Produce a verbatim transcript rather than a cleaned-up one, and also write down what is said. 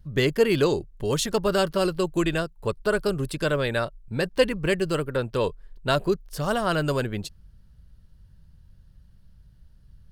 బేకరీలో పోషక పదార్థాలతో కూడిన కొత్త రకం రుచికరమైన, మెత్తటి బ్రెడ్ దొరకడంతో నాకు చాలా ఆనందమనిపించింది.